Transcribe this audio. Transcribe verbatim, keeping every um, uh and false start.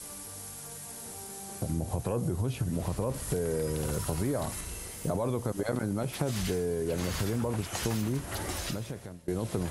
المخاطرات بيخش في مخاطرات فظيعه يعني. برضه كان بيعمل مشهد يعني مشهدين برضه شفتهم ليه، مشهد كان بينط من